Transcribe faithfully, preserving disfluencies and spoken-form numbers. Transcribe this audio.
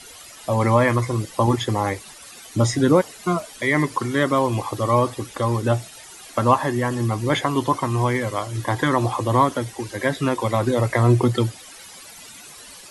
او روايه مثلا ما تطولش معايا. بس دلوقتي بقى ايام الكليه بقى والمحاضرات والجو ده، فالواحد يعني ما بيبقاش عنده طاقه ان هو يقرا. انت هتقرا محاضراتك وسكاشنك ولا هتقرا كمان كتب؟